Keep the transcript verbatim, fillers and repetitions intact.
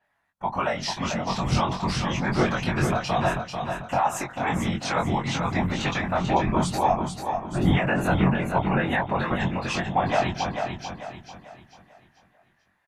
Po kolei szliśmy, bo to w rządku szliśmy, były takie wyznaczone trasy, którymi trzeba było iść, bo tych wycieczek nam było mnóstwo. Jeden za drugim po kolei jak podchodzili, to się kłaniali przed nami.